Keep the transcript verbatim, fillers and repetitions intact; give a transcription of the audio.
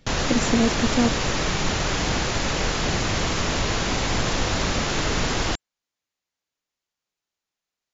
Рисовать котят.